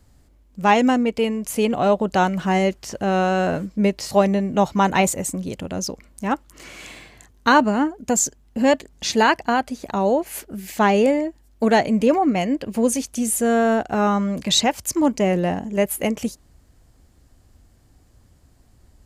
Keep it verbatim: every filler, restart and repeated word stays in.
Weil man mit den zehn Euro dann halt äh, mit Freundin noch mal ein Eis essen geht oder so, ja. Aber das hört schlagartig auf, weil oder in dem Moment, wo sich diese ähm, Geschäftsmodelle letztendlich